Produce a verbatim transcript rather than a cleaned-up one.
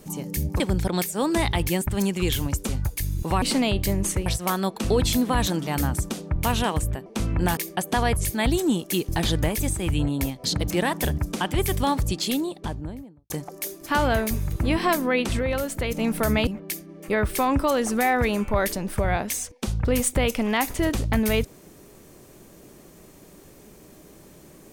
В информационное агентство недвижимости. Ваш звонок очень важен для нас. Пожалуйста, на... оставайтесь на линии и ожидайте соединения. Оператор ответит вам в течение одной минуты. Hello, you have reached real estate information. Your phone call is very important for us. Please stay connected and wait.